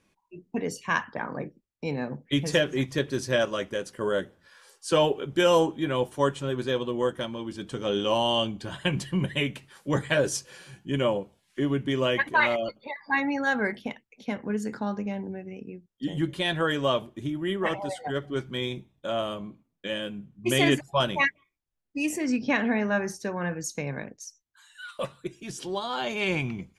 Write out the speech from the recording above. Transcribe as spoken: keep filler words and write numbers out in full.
he put his hat down, like, you know. He tipped, he tipped his hat like that's correct. So Bill, you know, fortunately was able to work on movies that took a long time to make, whereas, you know, it would be like Can't Find, uh, Can't Find Me Love, or can't can't what is it called again, the movie that you did? You Can't Hurry Love. He rewrote the script with me um and he made it funny. He says You Can't Hurry Love is still one of his favorites. Oh, he's lying.